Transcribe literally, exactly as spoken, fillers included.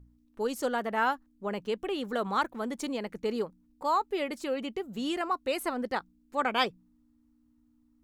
பொய் சொல்லாதடா. உனக்கு எப்படி இவ்ளோ மார்க் வந்துச்சுன்னு எனக்கு தெரியும். காப்பி அடிச்சு எழுதிட்டு வீரமா பேச வந்துட்டான். போடா டேய்.